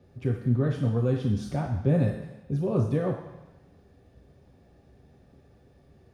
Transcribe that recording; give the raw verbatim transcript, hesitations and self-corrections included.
Director of Congressional Relations Scott Bennett, as well as Daryl